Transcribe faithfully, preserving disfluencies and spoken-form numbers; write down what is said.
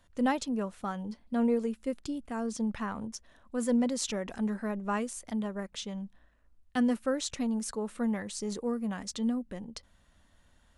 The Nightingale Fund, now nearly fifty thousand pounds, was administered under her advice and direction, and the first training school for nurses organized and opened.